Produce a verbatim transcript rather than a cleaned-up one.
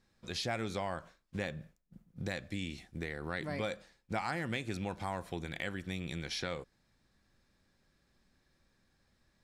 the shadows are that that be there, right? right? But the Iron Mink is more powerful than everything in the show.